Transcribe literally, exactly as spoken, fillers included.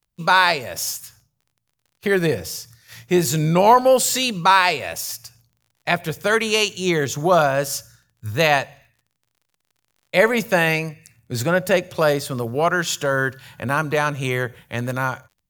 biased. Hear this. His normalcy biased after thirty-eight years was that everything was going to take place when the water stirred and I'm down here and then I